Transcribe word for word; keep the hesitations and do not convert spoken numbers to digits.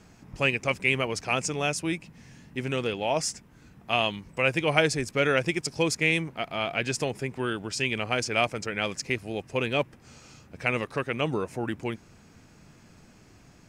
playing a tough game at Wisconsin last week, even though they lost. Um, but I think Ohio State's better. I think it's a close game. Uh, I just don't think we're we're seeing an Ohio State offense right now that's capable of putting up a kind of a crooked number of forty point.